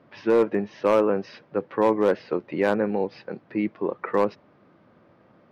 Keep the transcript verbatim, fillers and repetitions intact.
observed in silence the progress of the animals and people across